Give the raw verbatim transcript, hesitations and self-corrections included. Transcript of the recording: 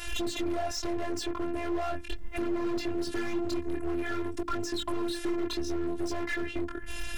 She asked and answered when they arrived, and the Wellington was very indignant when he heard of the prince's gross favoritism of his Archer Hubert.